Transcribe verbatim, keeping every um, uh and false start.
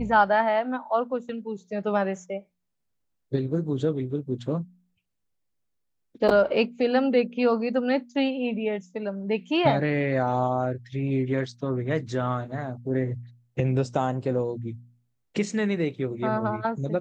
ज्यादा है। मैं और क्वेश्चन पूछती हूँ तुम्हारे से। बिल्कुल पूछो, बिल्कुल पूछो। चलो, एक फिल्म देखी होगी तुमने, थ्री इडियट्स फिल्म देखी है? अरे यार, थ्री इडियट्स तो भैया जान है पूरे हिंदुस्तान के लोगों की। किसने नहीं देखी होगी ये हाँ मूवी, हाँ, मतलब